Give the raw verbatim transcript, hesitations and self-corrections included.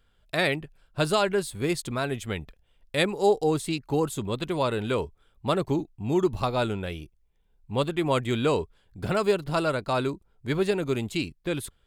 And hazardous waste management MOOC course మొదటి వారంలో మనకు మూడు భాగాలున్నాయి. మొదటి మాడ్యూల్లో ఘన వ్యర్థాల రకాలు, విభజన గురించి తెలుసు.